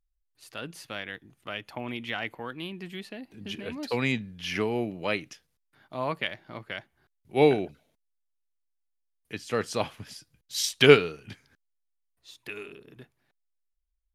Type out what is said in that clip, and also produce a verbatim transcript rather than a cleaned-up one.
Stud Spider by Tony Jai Courtney, did you say? His J- name was? Tony Joe White. Oh, okay. Okay. Whoa. It starts off with Stud. Stud.